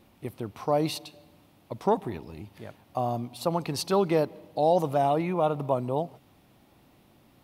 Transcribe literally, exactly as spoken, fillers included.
if they're priced appropriately, yep. um, someone can still get all the value out of the bundle,